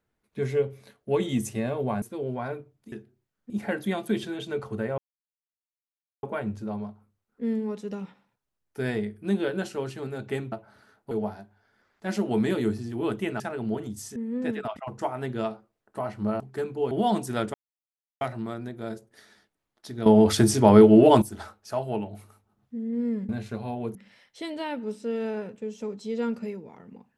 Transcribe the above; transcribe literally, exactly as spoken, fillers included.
就是我以前玩，我玩一开始印象最深的是那口袋妖怪，你知道吗？嗯，我知道。对，那个那时候是用那个 Game Boy 会玩，但是我没有游戏机，我有电脑下了个模拟器，在电嗯，脑上抓那个抓什么 Game Boy，我忘记了抓抓什么那个这个我神奇宝贝我忘记了，小火龙。嗯，那时候我现在不是就是手机上可以玩儿吗？